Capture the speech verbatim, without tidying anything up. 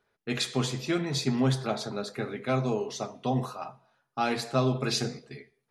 Exposiciones y muestras en las que Ricardo Santonja ha estado presente.